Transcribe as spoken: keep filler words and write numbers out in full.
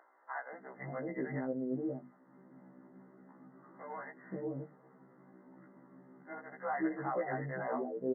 อ่าเออดูกินวันนี้หรือยังมีหรือยังโอ้ยเรื่องใกล้เป็นข่าวใหญ่ไปแล้ว